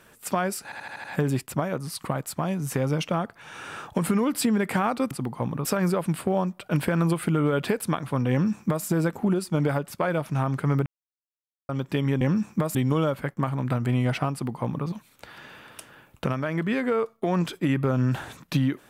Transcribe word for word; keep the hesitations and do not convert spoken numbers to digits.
zwei ist Hellsicht zwei, also Scry zwei, sehr, sehr stark. Und für null ziehen wir eine Karte zu bekommen. Und das zeigen sie auf dem Vor und entfernen dann so viele Loyalitätsmarken von dem, was sehr, sehr cool ist. Wenn wir halt zwei davon haben, können wir mit, mit dem hier nehmen, was den Null-Effekt machen, um dann weniger Schaden zu bekommen oder so. Dann haben wir ein Gebirge und eben die